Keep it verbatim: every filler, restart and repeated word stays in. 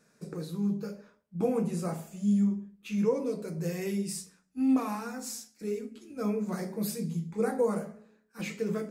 Depois luta, bom desafio, tirou nota dez, mas creio que não vai conseguir por agora. Acho que ele vai